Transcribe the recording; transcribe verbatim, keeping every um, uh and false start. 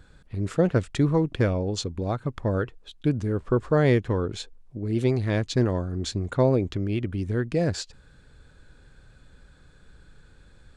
In front of two hotels a block apart stood their proprietors, waving hats and arms and calling to me to be their guest.